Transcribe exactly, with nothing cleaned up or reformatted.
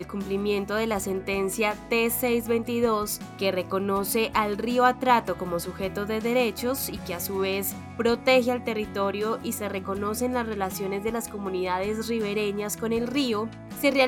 El cumplimiento de la sentencia T seiscientos veintidós, que reconoce al río Atrato como sujeto de derechos y que a su vez protege al territorio y se reconocen las relaciones de las comunidades ribereñas con el río, se realiza